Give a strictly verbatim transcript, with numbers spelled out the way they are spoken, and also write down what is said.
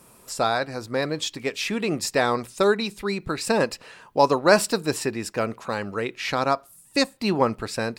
side has managed to get shootings down thirty-three percent, while the rest of the city's gun crime rate shot up fifty-one percent